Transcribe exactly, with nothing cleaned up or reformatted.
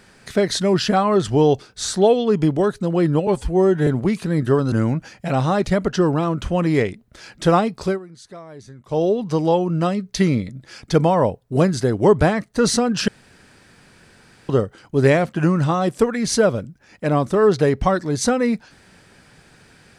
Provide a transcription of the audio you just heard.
In fact, snow showers will slowly be working their way northward and weakening during the noon, and a high temperature around twenty-eight. Tonight, clearing skies and cold, the low nineteen. Tomorrow, Wednesday, we're back to sunshine with the afternoon high thirty-seven. And on Thursday, partly sunny,